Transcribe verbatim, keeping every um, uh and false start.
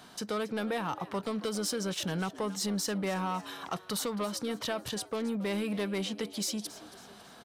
se tolik neběhá a potom to zase začne. Na podzim se běhá a to jsou vlastně třeba přespolní běhy, kde běžíte tisíc